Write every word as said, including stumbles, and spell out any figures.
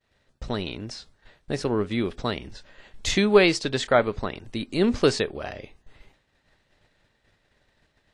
planes. Nice little review of planes. Two ways to describe a plane. The implicit way